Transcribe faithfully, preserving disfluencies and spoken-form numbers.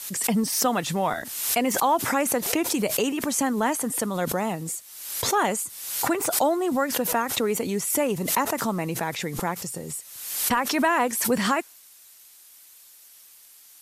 and so much more. And is all priced at fifty to eighty percent less than similar brands. Plus, Quince only works with factories that use safe and ethical manufacturing practices. Pack your bags with high